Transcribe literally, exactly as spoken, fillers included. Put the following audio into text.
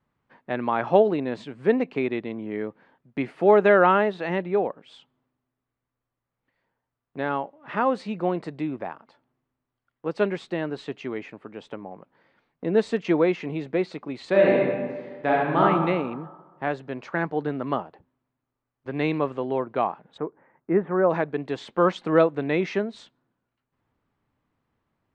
and my holiness vindicated in you before their eyes and yours. Now, how is he going to do that? Let's understand the situation for just a moment. In this situation, he's basically saying that my name has been trampled in the mud, the name of the Lord God. So Israel had been dispersed throughout the nations.